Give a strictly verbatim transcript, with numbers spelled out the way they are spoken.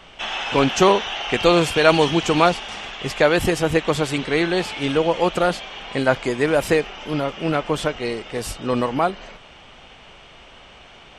Con Cho, que todos esperamos mucho más, es que a veces hace cosas increíbles y luego otras en las que debe hacer una, una cosa que, que es lo normal.